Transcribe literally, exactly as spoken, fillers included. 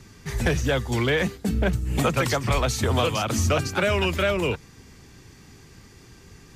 Ja culer no té cap relació amb el Barça. Doncs treu-lo, treu-lo.